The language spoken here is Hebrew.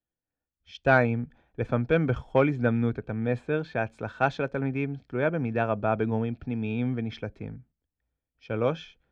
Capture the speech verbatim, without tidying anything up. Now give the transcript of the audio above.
שתיים. לפמפם בכל הזדמנות את המסר שההצלחה של התלמידים תלויה במידה רבה בגורמים פנימיים ונשלטים. שלוש.